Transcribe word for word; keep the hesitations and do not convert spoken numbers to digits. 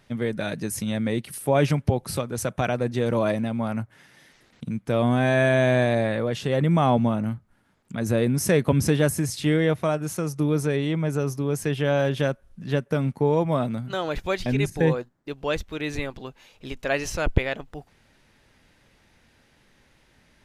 É verdade, assim, é meio que foge um pouco só dessa parada de herói, né, mano? Então é. Eu achei animal, mano. Mas aí não sei, como você já assistiu, eu ia falar dessas duas aí, mas as duas você já, já, já tancou, mano. Não, mas pode Eu não querer, sei. pô. The Boys, por exemplo, ele traz essa pegada um pouco